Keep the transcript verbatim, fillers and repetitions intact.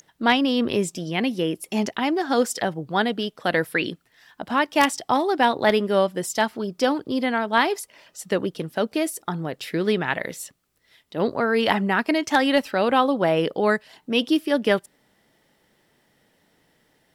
My name is Deanna Yates, and I'm the host of Wanna Be Clutter-Free, a podcast all about letting go of the stuff we don't need in our lives so that we can focus on what truly matters. Don't worry, I'm not going to tell you to throw it all away or make you feel guilty.